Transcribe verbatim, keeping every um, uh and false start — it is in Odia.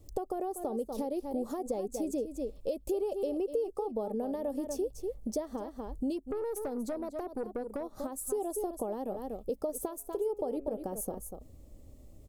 ପୁସ୍ତକର ସମୀକ୍ଷାରେ କୁହାଯାଇଛି ଯେ ଏଥିରେ ଏମିତି ଏକ ବର୍ଣ୍ଣନା ରହିଛି ଯାହା ନିପୁଣ ସଂଯମତା ପୂର୍ବକ ହାସ୍ୟରସ କଳାର ଏକ ଶାସ୍ତ୍ରୀୟ ପରିପ୍ରକାଶ।